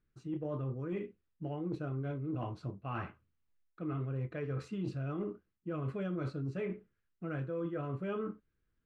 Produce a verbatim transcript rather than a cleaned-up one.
子播道會網上嘅五堂崇拜，今日我哋繼續思想約翰福音嘅信息。我嚟到約翰福音